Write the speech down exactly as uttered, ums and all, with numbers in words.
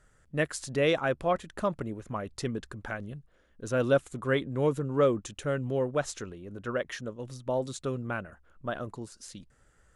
Next day I parted company with my timid companion, as I left the great northern road to turn more westerly in the direction of Osbaldistone Manor, my uncle's seat.